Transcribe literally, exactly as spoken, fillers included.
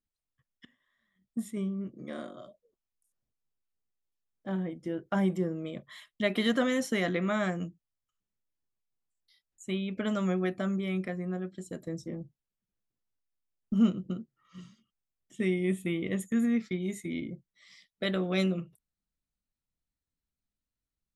Sí, ah, ay, Dios, ay, Dios mío. Mira que yo también estudié alemán. Sí, pero no me fue tan bien, casi no le presté atención. Sí, sí, es que es difícil. Pero bueno,